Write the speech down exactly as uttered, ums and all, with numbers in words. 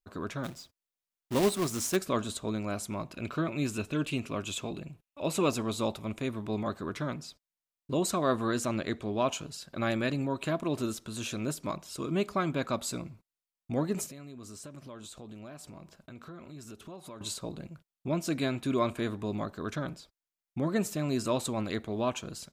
market returns. Lowe's was the sixth largest holding last month and currently is the thirteenth largest holding, also as a result of unfavorable market returns. Lowe's, however, is on the April watch list, and I am adding more capital to this position this month, so it may climb back up soon. Morgan Stanley was the seventh largest holding last month and currently is the twelfth largest holding, once again due to unfavorable market returns. Morgan Stanley is also on the April watch list,